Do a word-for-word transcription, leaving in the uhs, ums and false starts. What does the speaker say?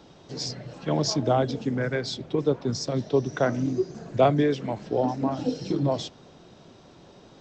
que é uma cidade que merece toda a atenção e todo o carinho, da mesma forma que o nosso